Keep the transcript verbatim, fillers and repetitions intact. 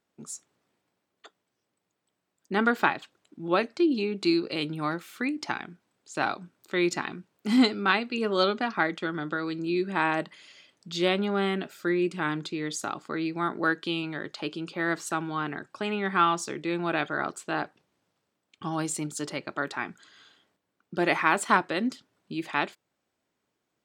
Number five, what do you do in your free time? So, free time. It might be a little bit hard to remember when you had genuine free time to yourself, where you weren't working or taking care of someone or cleaning your house or doing whatever else that always seems to take up our time. But it has happened. You've had